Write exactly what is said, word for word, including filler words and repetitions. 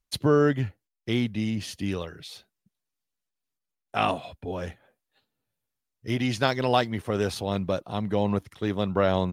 Pittsburgh A D Steelers. Oh, boy. A D's not going to like me for this one, but I'm going with the Cleveland Browns.